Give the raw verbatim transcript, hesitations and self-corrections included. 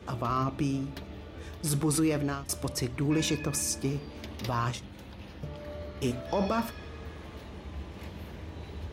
a vábí, vzbuzuje v nás pocit důležitosti, vážnosti i obav